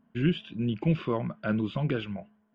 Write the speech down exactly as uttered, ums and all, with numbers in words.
juste ni conforme à nos engagements.